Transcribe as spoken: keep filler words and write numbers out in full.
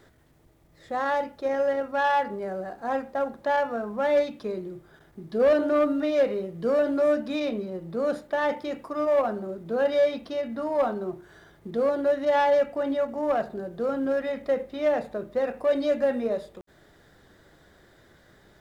Šarkele varnele, alta octavă, vaikeliu, do numere, do nogine, do stati kronu, do reikia duonu, do nuveja kunigosna, do nurita piesto, per kunigą miesto.